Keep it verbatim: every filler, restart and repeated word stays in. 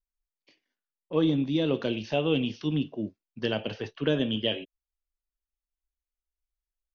Hoy en día localizado en Izumi-ku, de la prefectura de Miyagi.